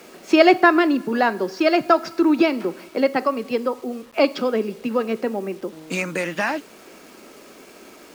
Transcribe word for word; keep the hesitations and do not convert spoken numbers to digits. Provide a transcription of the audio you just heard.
Si él está manipulando, si él está obstruyendo, él está cometiendo un hecho delictivo en este momento. Y en verdad,